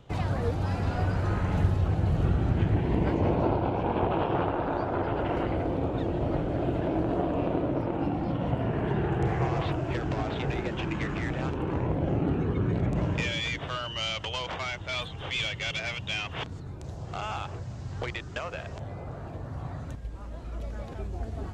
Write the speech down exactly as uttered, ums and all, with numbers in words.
I gotta have it down. Ah, we didn't know that.